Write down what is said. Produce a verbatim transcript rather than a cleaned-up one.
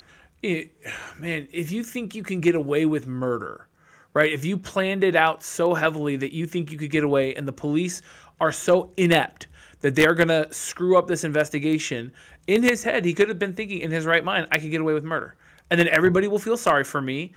It, man, if you think you can get away with murder, right? If you planned it out so heavily that you think you could get away, and the police are so inept that they're going to screw up this investigation, in his head, he could have been thinking in his right mind, I could get away with murder. And then everybody will feel sorry for me.